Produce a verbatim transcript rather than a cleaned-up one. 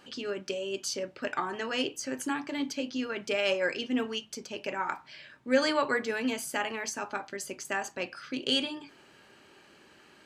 take you a day to put on the weight, so it's not going to take you a day or even a week to take it off. Really what we're doing is setting ourselves up for success by creating